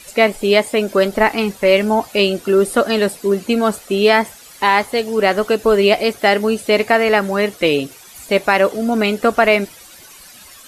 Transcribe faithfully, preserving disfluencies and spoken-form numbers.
García se encuentra enfermo e incluso en los últimos días ha asegurado que podría estar muy cerca de la muerte. Se paró un momento para